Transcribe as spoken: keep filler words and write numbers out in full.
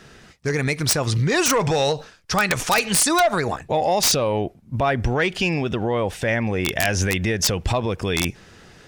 They're going to make themselves miserable trying to fight and sue everyone. Well, also, by breaking with the royal family as they did so publicly,